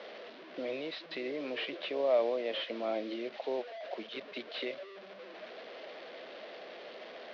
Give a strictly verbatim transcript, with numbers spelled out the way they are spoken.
Minisitiri Mushikiwabo yashimangiye ko ku giti cye